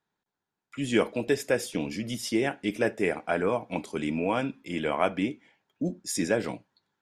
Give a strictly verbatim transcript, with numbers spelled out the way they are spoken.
Plusieurs contestations judiciaires éclatèrent alors entre les moines et leur abbé ou ses agents.